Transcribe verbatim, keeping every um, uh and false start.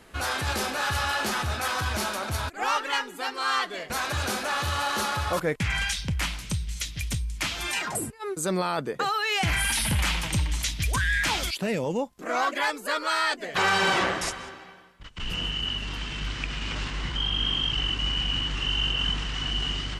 Program za mlade. Ok. Za mlade. Oh yes. Šta je ovo? Program za mlade.